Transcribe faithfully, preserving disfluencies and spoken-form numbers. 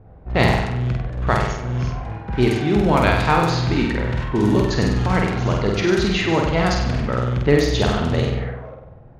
ten. Prices. If you want a house speaker who looks in parties like a Jersey Shore cast member, there's John Boehner.